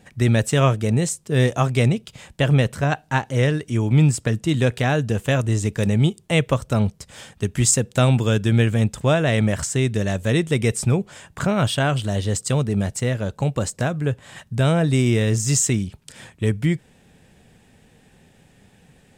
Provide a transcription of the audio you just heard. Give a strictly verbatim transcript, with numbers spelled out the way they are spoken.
des matières organistes, euh, organiques permettra à elle et aux municipalités locales de faire des économies importantes. Depuis septembre deux mille vingt-trois, la M R C de la Vallée de la Gatineau prend en charge la gestion des matières compostables dans les I C I. Le but